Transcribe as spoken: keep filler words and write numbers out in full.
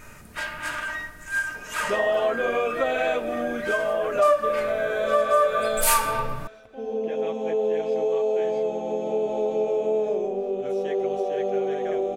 Dans le verre ou dans la pierre, pierre après pierre, jour après jour, de siècle en siècle avec amour.